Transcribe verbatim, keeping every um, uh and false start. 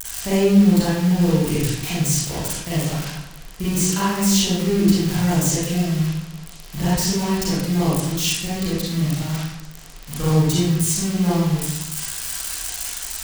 Fame would I know if henceforth ever these eyes shall read in hers again that light of love which faded never, though dim so long.